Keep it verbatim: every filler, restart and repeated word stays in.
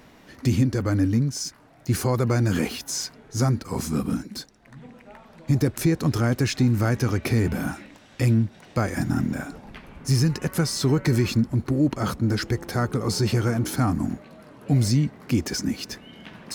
Die Hinterbeine links, die Vorderbeine rechts, Sand aufwirbelnd. Hinter Pferd und Reiter stehen weitere Kälber, eng beieinander. Sie sind etwas zurückgewichen und beobachten das Spektakel aus sicherer Entfernung. Um sie geht es nicht.